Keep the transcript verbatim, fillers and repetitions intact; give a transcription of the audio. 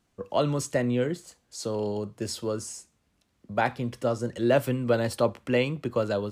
for almost ten years. So this was back in two thousand eleven when I stopped playing because I was